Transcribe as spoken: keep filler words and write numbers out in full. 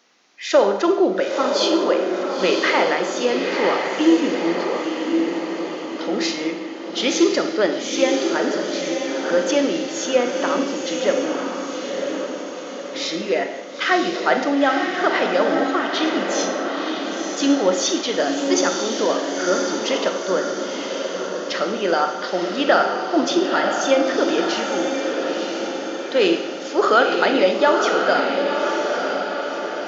受中共北方区委委派来西安做兵役工作，同时执行整顿西安团组织和监理西安党组织任务。十月，他与团中央特派员吴化之一起，经过细致的思想工作和组织整顿，成立了统一的共青团西安特别支部，对符合团员要求的